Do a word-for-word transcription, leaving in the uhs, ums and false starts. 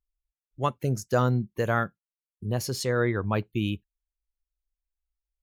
want things done that aren't necessary or might be